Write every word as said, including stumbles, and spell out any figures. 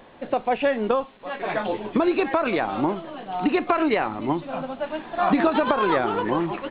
Che sta facendo? Ma di che parliamo? Di che parliamo? Di cosa parliamo?